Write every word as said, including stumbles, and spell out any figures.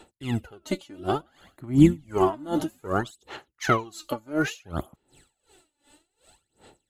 In particular, Gui Yuan the First chose a version